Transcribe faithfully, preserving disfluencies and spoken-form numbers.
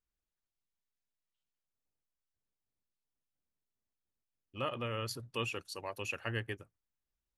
لا ده ستاشر سبعتاشر حاجة كده.